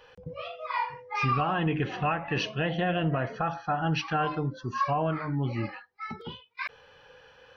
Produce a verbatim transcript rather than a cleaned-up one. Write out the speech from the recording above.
Sie war eine gefragte Sprecherin bei Fachveranstaltungen zu Frauen und Musik.